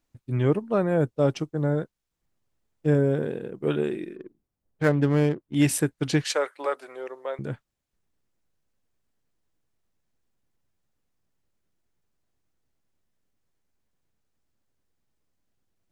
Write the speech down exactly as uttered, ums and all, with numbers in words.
Dinliyorum da hani evet daha çok hani e, böyle kendimi iyi hissettirecek şarkılar dinliyorum ben de.